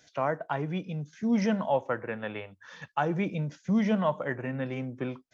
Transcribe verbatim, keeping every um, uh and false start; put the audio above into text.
start I V infusion of adrenaline. I V infusion of adrenaline will